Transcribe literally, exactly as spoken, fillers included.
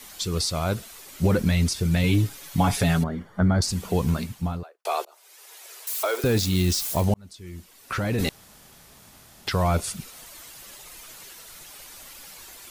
suicide, what it means for me, my family, and most importantly, my late father. Over those years, I wanted to create an drive